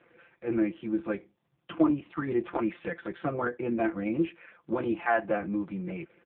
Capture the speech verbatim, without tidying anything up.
and then he was like twenty-three to twenty-six, like somewhere in that range when he had that movie made.